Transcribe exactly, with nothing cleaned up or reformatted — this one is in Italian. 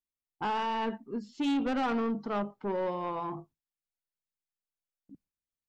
Eh, sì, però non troppo.